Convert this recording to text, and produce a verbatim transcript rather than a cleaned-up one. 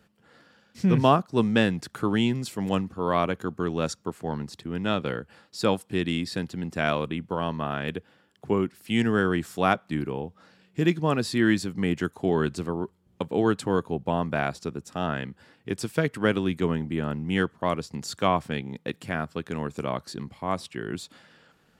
The mock lament careens from one parodic or burlesque performance to another. Self-pity, sentimentality, bromide, quote, funerary flapdoodle, hitting upon a series of major chords of, a, of oratorical bombast of the time, its effect readily going beyond mere Protestant scoffing at Catholic and Orthodox impostures.